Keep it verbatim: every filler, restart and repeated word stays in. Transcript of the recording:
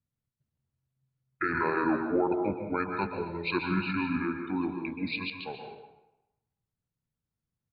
El aeropuerto cuenta con un servicio directo de autobuses Tram.